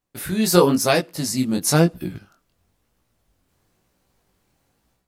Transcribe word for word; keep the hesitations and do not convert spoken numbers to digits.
Füße und salbte sie mit Salböl.